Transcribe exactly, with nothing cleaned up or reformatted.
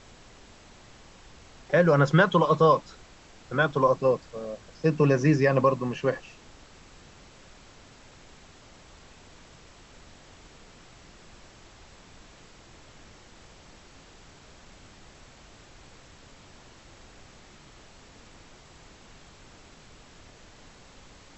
حلو، انا سمعته لقطات، سمعته لقطات فحسيته لذيذ يعني، برضو مش وحش.